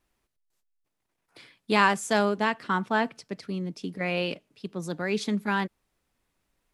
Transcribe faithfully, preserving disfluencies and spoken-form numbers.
Yeah, so that conflict between the Tigray People's Liberation Front